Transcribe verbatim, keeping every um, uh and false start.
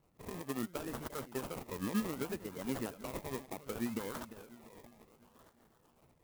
documentales y estas cosas, pues no me veo de que llaméis la carta de los papelitos.